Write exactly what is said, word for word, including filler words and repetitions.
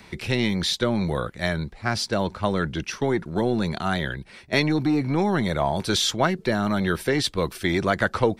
decaying stonework, and pastel-colored Detroit rolling iron, and you'll be ignoring it all to swipe down on your Facebook feed like a coke